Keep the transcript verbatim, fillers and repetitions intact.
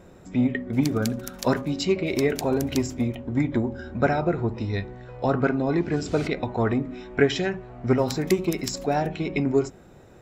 speed we one और पीछे के एयर कॉलम की स्पीड वी टू बराबर होती है और बर्नौली प्रिंसिपल के अकॉर्डिंग प्रेशर वेलोसिटी के स्क्वायर के इनवर्स